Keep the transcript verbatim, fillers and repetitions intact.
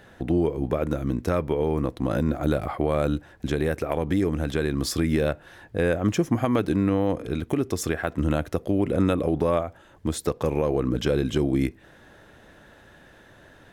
موضوع وبعدنا عم نتابعه نطمئن على أحوال الجاليات العربية ومنها الجالية المصرية. عم نشوف محمد أنه كل التصريحات من هناك تقول أن الأوضاع مستقرة والمجال الجوي